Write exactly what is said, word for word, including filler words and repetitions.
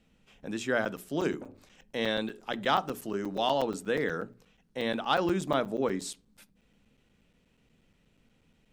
And this year I had the flu. And I got the flu while I was there, and I lose my voice